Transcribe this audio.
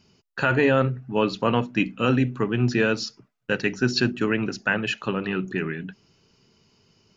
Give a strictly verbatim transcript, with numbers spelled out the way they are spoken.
Cagayan was one of the early provincias that existed during the Spanish colonial period.